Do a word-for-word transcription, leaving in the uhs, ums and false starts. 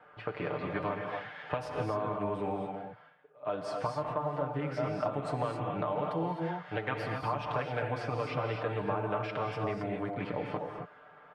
Verkehr. Also wir waren fast immer nur so als Fahrradfahrer unterwegs, ab und zu mal ein Auto. Und dann gab es ein paar Strecken, da mussten wir wahrscheinlich dann normale Landstraßen nehmen, wo wirklich auf